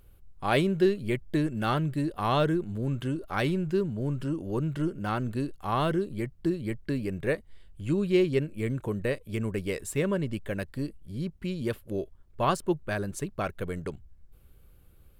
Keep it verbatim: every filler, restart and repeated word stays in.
ஐந்து எட்டு நான்கு ஆறு மூன்று ஐந்து மூன்று ஒன்று நான்கு ஆறு எட்டு எட்டு என்ற யூஏஎன் எண் கொண்ட என்னுடைய சேமநிதிக் கணக்கு இபிஎஃப்ஓ பாஸ்புக் பேலன்ஸை பார்க்க வேண்டும்